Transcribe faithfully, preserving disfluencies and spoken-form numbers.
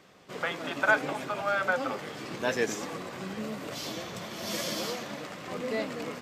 veintitrés punto nueve metros. Gracias. ¿Por qué?